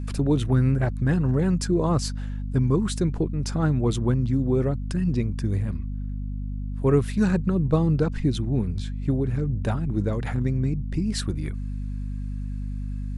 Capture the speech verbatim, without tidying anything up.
Afterwards, when that man ran to us, the most important time was when you were attending to him. For if you had not bound up his wounds, he would have died without having made peace with you.